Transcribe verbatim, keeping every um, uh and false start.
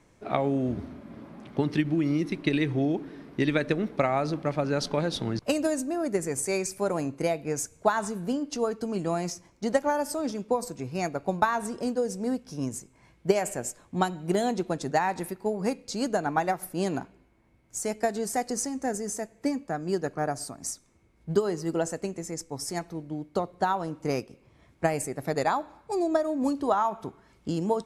ao contribuinte que ele errou e ele vai ter um prazo para fazer as correções. Em dois mil e dezesseis, foram entregues quase vinte e oito milhões de declarações de imposto de renda com base em dois mil e quinze. Dessas, uma grande quantidade ficou retida na malha fina, cerca de setecentas e setenta mil declarações, dois vírgula setenta e seis por cento do total entregue. Para a Receita Federal, um número muito alto e motivo